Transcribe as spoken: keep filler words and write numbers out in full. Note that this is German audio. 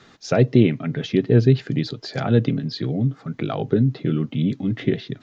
Seitdem engagiert er sich für die soziale Dimension von Glauben, Theologie und Kirche.